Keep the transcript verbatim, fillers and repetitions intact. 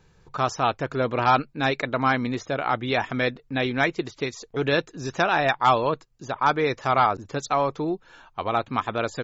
ካሳ ተክለ ብርሃን ናይ ቀዳማይ ሚኒስተር አብይ አሕመድ ናይ ዩናይትድ ስቴትስ ዑደት ዝተራየ ዓወት ዝዓበየ ተራ ዝተጻወቱ አባላት ማሕበረሰብ